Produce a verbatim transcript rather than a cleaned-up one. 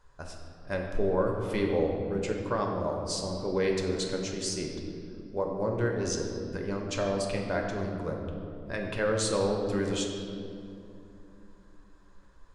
And poor, feeble Richard Cromwell slunk away to his country seat. What wonder is it that young Charles came back to England, and Carrousel through the